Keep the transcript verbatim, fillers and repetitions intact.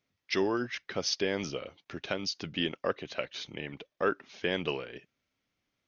George Costanza pretends to be an architect named Art Vandelay.